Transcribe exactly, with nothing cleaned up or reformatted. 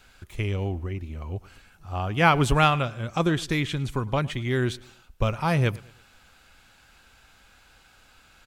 K O Radio. Uh, yeah, I was around uh, other stations for a bunch of years, but I have